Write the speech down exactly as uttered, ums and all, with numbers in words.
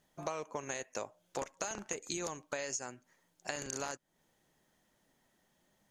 balkoneto, portante ion pezan en la